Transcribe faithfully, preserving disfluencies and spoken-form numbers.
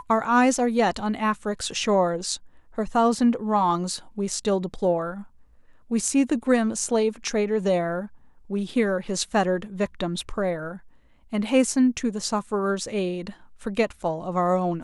Our eyes are yet on Afric's shores, her thousand wrongs we still deplore. We see the grim slave trader there, we hear his fettered victim's prayer, and hasten to the sufferer's aid, forgetful of our own